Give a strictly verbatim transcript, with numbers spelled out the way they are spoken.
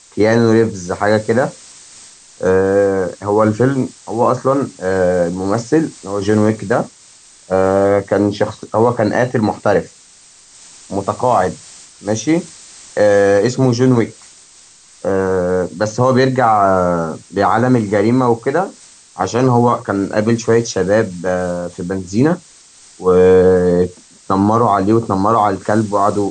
كيانو ريفز حاجة كده. آه هو الفيلم هو أصلا آه الممثل اللي هو جون ويك ده، آه كان شخص، هو كان قاتل محترف متقاعد، ماشي. آه اسمه جون ويك. آه بس هو بيرجع آه بعالم الجريمة وكده، عشان هو كان قابل شوية شباب آه في بنزينة، وتنمروا عليه وتنمروا على الكلب، وقعدوا